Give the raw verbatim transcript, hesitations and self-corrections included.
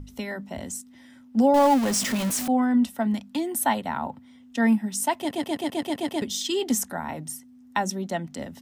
therapist, Laurel was transformed from the inside out during her second, which she describes as redemptive.